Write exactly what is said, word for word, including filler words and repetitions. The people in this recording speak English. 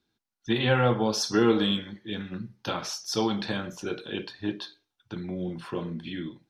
The era was swirling in dust so intense that it hid the moon from view.